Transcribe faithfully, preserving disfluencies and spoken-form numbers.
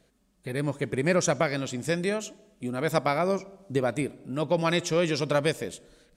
Queremos que primero se apaguen los incendios y una vez apagados, debatir. No como han hecho ellos otras veces,